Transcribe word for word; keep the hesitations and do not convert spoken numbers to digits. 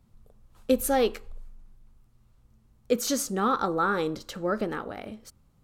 it's like, it's just not aligned to work in that way.